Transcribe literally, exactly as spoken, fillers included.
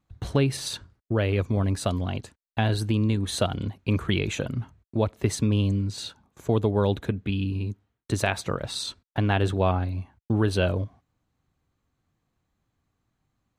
place Ray of Morning Sunlight as the new sun in creation. What this means for the world could be disastrous, and that is why Rizzo